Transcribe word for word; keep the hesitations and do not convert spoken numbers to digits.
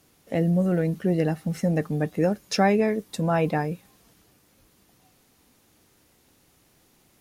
El módulo incluye la función de convertidor Trigger to Mayday.